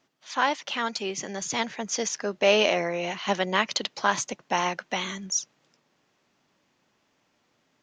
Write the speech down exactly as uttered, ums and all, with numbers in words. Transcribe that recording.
Five counties in the San Francisco Bay Area have enacted plastic bag bans.